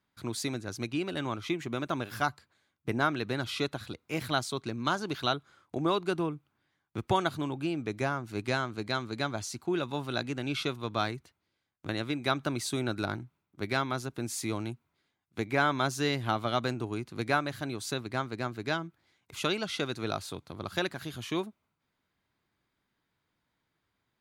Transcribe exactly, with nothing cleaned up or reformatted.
אנחנו עושים את זה. אז מגיעים אלינו אנשים שבאמת המרחק בינם לבין השטח, לאיך לעשות, למה זה בכלל, הוא מאוד גדול. ופה אנחנו נוגעים בגם וגם וגם וגם, והסיכוי לבוא ולהגיד, אני אשב בבית, ואני אבין גם את המיסוי נדל"ן, וגם מה זה פנסיוני, וגם מה זה העברה בין דורית, וגם איך אני עושה, וגם וגם וגם, אפשרי לשבת ולעשות. אבל החלק הכי חשוב,